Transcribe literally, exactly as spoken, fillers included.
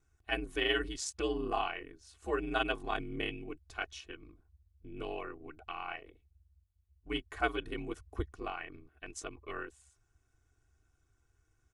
And there he still lies, for none of my men would touch him, nor would I. We covered him with quicklime and some earth.